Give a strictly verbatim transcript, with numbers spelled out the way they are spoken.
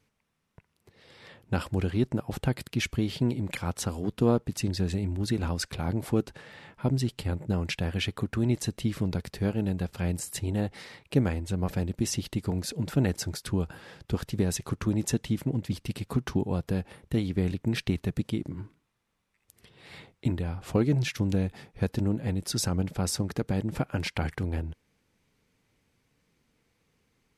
Nach moderierten Auftaktgesprächen im Grazer Rotor bzw. im Musilhaus Klagenfurt haben sich Kärntner und steirische Kulturinitiativen und Akteurinnen der freien Szene gemeinsam auf eine Besichtigungs- und Vernetzungstour durch diverse Kulturinitiativen und wichtige Kulturorte der jeweiligen Städte begeben. In der folgenden Stunde hörte nun eine Zusammenfassung der beiden Veranstaltungen.